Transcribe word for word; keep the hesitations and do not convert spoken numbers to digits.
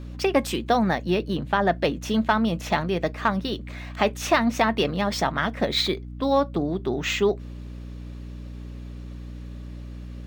这个举动呢，也引发了北京方面强烈的抗议，还呛瞎点名要小马可仕多读读书。